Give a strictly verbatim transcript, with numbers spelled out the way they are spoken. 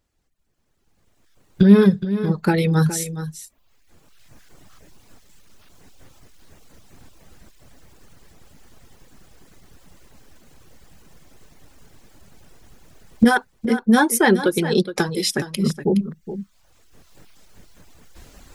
うん、わかります。な、え、何歳の時に行ったんでしたっけ、向こう。